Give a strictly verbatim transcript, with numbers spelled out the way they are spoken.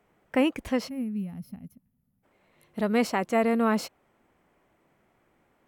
કંઈક થશે એવી આશા છે. રમેશ આચાર્યનો આશા